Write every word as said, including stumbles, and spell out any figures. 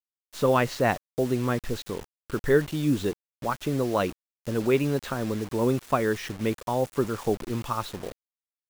So I sat, holding my pistol, prepared to use it, watching the light, and awaiting the time when the glowing fire should make all further hope impossible.